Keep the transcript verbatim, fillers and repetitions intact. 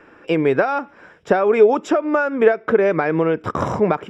입니다. 자, 우리 오천만 미라클의 말문을 턱 막히